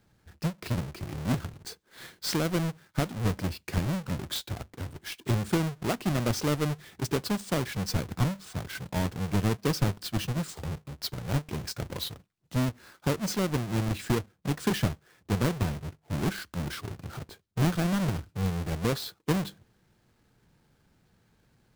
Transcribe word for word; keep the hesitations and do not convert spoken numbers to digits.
Die Klinke in die Hand. Slevin hat wirklich keinen Glückstag erwischt. Im Film Lucky Number Slevin ist er zur falschen Zeit am falschen Ort und gerät deshalb zwischen die Fronten zweier Gangsterbosse. Die halten Slevin nämlich für Nick Fisher, der bei beiden hohe Spielschulden hat. Nacheinander nehmen der Boss und